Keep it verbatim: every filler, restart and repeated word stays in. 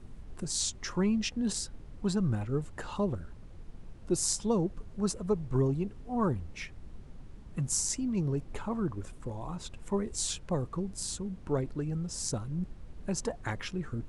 The strangeness was a matter of color. The slope was of a brilliant orange, and seemingly covered with frost, for it sparkled so brightly in the sun as to actually hurt